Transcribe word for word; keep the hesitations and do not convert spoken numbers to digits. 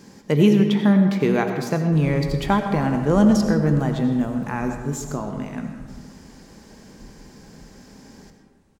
that he's returned to after seven years to track down a villainous urban legend known as the Skull Man.